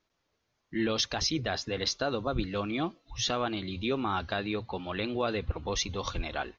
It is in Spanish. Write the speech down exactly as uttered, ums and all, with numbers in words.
Los casitas del estado babilonio usaban el idioma acadio como lengua de propósito general.